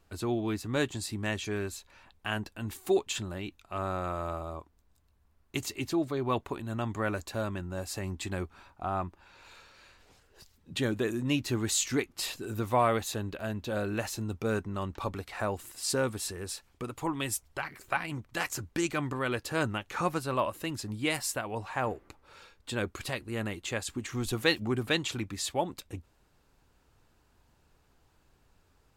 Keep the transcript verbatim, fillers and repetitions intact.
as always, emergency measures, and unfortunately, uh, it's it's all very well putting an umbrella term in there, saying, you know, um, you know, they need to restrict the virus and and uh, lessen the burden on public health services. But the problem is that that that's a big umbrella term that covers a lot of things, and yes, that will help, you know, protect the N H S, which was would eventually be swamped